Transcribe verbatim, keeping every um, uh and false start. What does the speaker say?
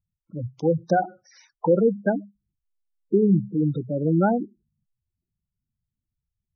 Respuesta correcta, un punto para Ronald.